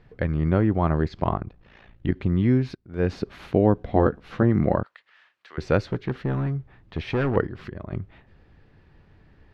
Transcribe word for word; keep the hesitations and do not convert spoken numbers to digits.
and you know you want to respond, you can use this four-part framework to assess what you're feeling, to share what you're feeling,